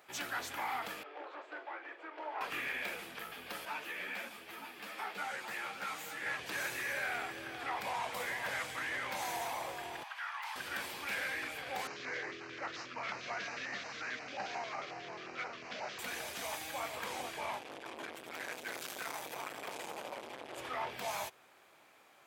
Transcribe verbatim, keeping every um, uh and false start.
Кошмар! Ужасы по-литому один, один. Отдай мне на свете кровавый эмбрион. Дисплей испорчен, как шмар больничный мор. Эмоции идет по трубам, ты встретишься в аду с кровавым.